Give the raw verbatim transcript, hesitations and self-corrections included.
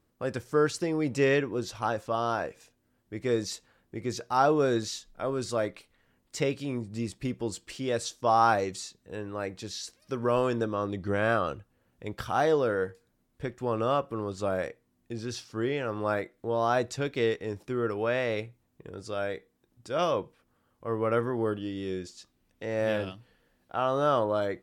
Like the first thing we did was high five because because I was I was like taking these people's P S fives and like just throwing them on the ground. And Kyler picked one up and was like, "Is this free?" And I'm like, "Well, I took it and threw it away." And it was like, "Dope," or whatever word you used. And yeah. I don't know, like